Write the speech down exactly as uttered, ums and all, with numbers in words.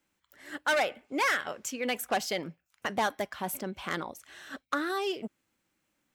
All right, now to your next question about the custom panels. I